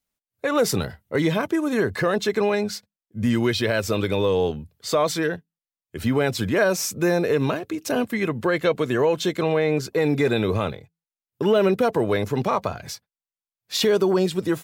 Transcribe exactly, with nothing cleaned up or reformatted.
Hey, listener, are you happy with your current chicken wings? Do you wish you had something a little saucier? If you answered yes, then it might be time for you to break up with your old chicken wings and get a new honey. Lemon pepper wing from Popeyes. Share the wings with your